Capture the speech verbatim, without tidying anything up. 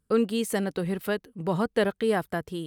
ان کی صنعت و حرفت بہت ترقی یافتہ تھی ۔